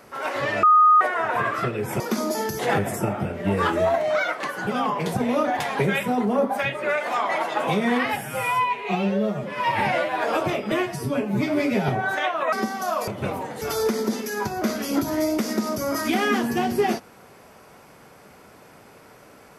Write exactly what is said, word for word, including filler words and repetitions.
Uh, actually, so, it's something. Yeah, yeah. You know, it's a look. It's a look. It's a look. Okay, next one. Here we go. Yes, that's it.